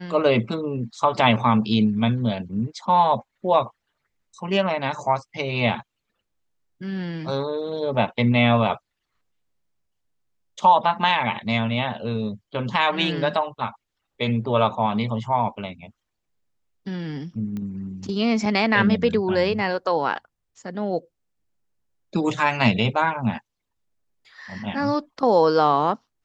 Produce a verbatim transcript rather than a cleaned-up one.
ก็เลยอืมเพิ่งเข้าใจความอินมันเหมือนชอบพวกเขาเรียกอะไรนะคอสเพย์อ่ะอืมเออแบบเป็นแนวแบบชอบมากๆอ่ะแนวเนี้ยเออจนท่าอืวิ่งก็ต้องมปรับเป็นตัวละครที่เขาชอบอะไรเงี้ยอืมอืมทีนี้ฉันแนะเป็นอนำให้ไปดูย่างนั้นไปเลยนารูโตะอะสนุกดูทางไหนได้บ้างอ่ะผมแอมนารูโตะเหรอ